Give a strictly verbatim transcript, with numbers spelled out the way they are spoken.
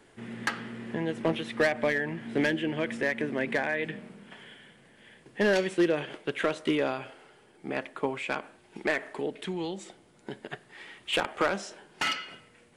And this bunch of scrap iron. Some engine hooks to act as my guide. And obviously the, the trusty uh, Matco shop, Matco tools. Shop press.